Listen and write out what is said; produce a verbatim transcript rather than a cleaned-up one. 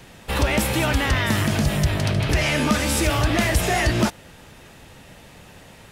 Cuestiona premoniciones del